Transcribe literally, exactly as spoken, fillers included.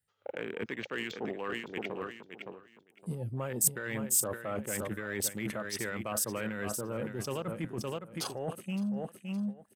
I, I think it's very useful to learn from each other. Yeah, my experience of uh, going to various meetups here in Barcelona is that uh, there's a lot of people, there's a lot of people talking, talking